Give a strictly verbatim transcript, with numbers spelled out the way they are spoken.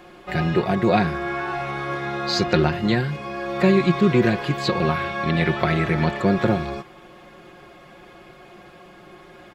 mengucapkan doa-doa. Setelahnya, kayu itu dirakit seolah menyerupai remote control.